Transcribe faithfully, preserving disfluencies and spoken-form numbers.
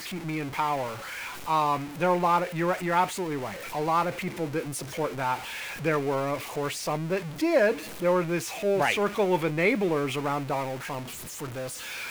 keep me in power. Um, there are a lot of, you're, you're absolutely right. A lot of people didn't support that. There were, of course, some that did. There were this whole right. circle of enablers around Donald Trump for this.